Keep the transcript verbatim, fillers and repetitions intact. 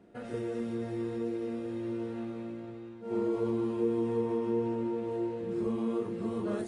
भूर्भुवः